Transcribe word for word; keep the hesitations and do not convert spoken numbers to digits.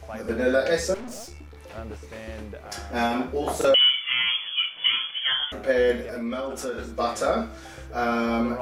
vanilla essence. Understand. Um, also prepared melted butter. Um,